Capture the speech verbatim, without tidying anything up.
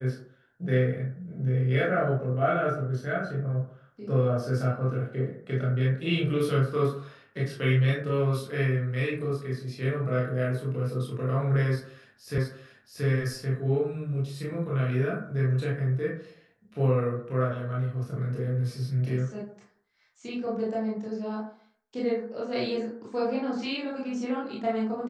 es de, de guerra o por balas, lo que sea, sino Sí. todas esas otras que, que también, e incluso estos experimentos eh, médicos que se hicieron para crear supuestos superhombres, se, se, se jugó muchísimo con la vida de mucha gente por, por Alemania justamente en ese sentido. Exacto. Sí, completamente. O sea, querer, o sea, y es, fue genocidio lo que hicieron y también como